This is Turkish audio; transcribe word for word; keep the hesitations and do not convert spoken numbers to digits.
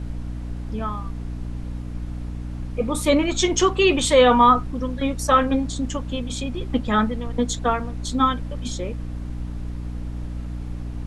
Ya. E bu senin için çok iyi bir şey ama kurumda yükselmen için çok iyi bir şey değil mi? Kendini öne çıkarman için harika bir şey.